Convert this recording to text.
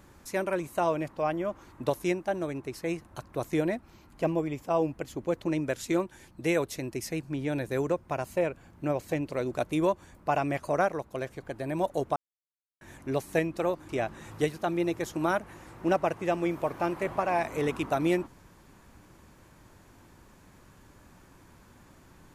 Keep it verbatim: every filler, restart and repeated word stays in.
Se han realizado en estos años doscientas noventa y seis actuaciones que han movilizado un presupuesto, una inversión de ochenta y seis millones de euros para hacer nuevos centros educativos, para mejorar los colegios que tenemos o para los centros. Y a ello también hay que sumar una partida muy importante para el equipamiento.